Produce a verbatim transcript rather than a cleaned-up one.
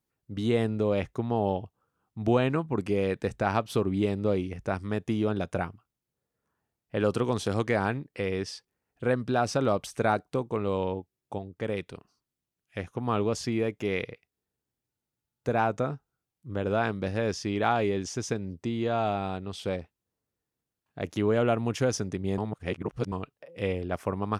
viendo, es como bueno porque te estás absorbiendo ahí, estás metido en la trama. El otro consejo que dan es reemplaza lo abstracto con lo concreto. Es como algo así de que trata, ¿verdad? En vez de decir, ay, él se sentía, no sé. Aquí voy a hablar mucho de sentimientos, eh, la forma más